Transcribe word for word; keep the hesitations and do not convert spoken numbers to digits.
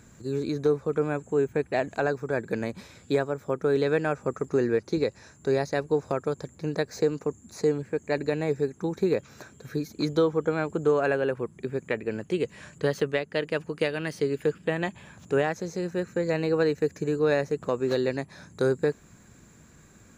इस दो फोटो में आपको इफेक्ट ऐड अलग फोटो ऐड करना है। यहाँ पर फोटो इलेवन और फोटो ट्वेल्व है, ठीक है। तो यहाँ से आपको फोटो थर्टीन तक सेम सेम इफेक्ट ऐड करना है, इफेक्ट टू, ठीक है। तो फिर इस दो फोटो में आपको दो अलग अलग फोटो इफेक्ट ऐड करना है, ठीक है। तो ऐसे बैक करके आपको क्या करना है, सेक इफेक्ट पे आना है। तो यहाँ से सेक इफेक्ट पे जाने के बाद इफेक्ट थ्री को ऐसे कॉपी कर लेना है। तो इफेक्ट